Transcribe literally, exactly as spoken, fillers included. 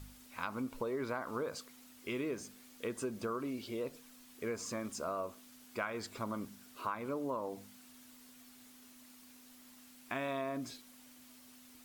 having players at risk. It is. It's a dirty hit in a sense of guys coming high to low. And